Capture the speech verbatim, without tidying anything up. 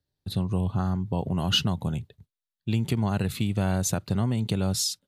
رو هم با اون آشنا کنید. لینک معرفی و ثبت نام این کلاس